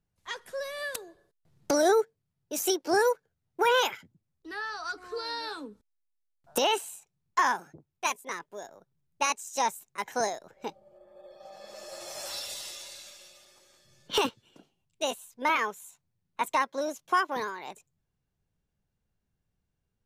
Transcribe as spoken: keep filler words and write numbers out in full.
A clue! Blue? You see blue? Where? No, a clue! This? Oh, that's not blue. That's just a clue. This mouse has got Blue's paw print on it.